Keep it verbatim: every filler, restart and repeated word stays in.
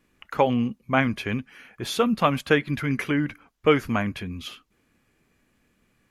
Kong Mountain is sometimes taken to include both mountains.